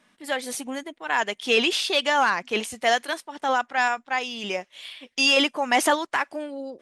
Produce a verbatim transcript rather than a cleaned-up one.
episódio da segunda temporada, que ele chega lá, que ele se teletransporta lá pra, pra ilha, e ele começa a lutar com o,